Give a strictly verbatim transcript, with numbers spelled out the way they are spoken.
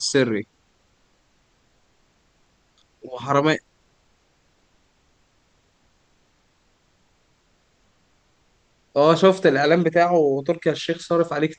سري. وحرامية. اه، شفت الاعلان بتاعه، تركي آل الشيخ صارف عليه